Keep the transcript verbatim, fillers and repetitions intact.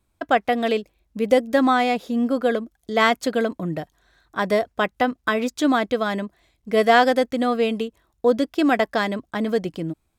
ചില പട്ടങ്ങളിൽ വിദഗ്ധമായ ഹിംഗുകളും ലാച്ചുകളും ഉണ്ട്, അത് പട്ടം അഴിച്ചുമാറ്റുവാനും ഗതാഗതത്തിനോ വേണ്ടി ഒതുക്കിമടക്കാനും അനുവദിക്കുന്നു.